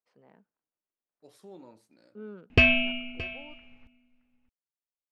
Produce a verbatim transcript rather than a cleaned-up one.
すね。あ、そうなんすね。うん。なんかごぼう